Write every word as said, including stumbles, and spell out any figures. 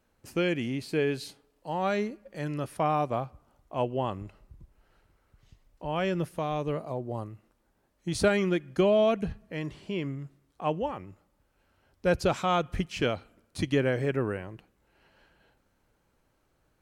thirty, he says, I and the Father are one. I and the Father are one. He's saying that God and him are one. That's a hard picture to get our head around.